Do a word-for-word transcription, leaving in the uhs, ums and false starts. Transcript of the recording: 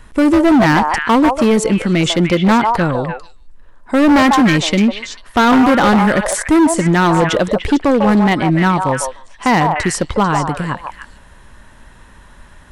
Further than that, Alethea's information did not go. Her imagination, founded on her extensive knowledge of the people one met in novels, had to supply the gap.